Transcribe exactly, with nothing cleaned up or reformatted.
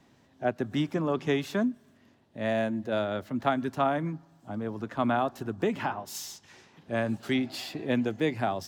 at the Beacon location. And uh, from time to time, I'm able to come out to the big house and preach in the big house.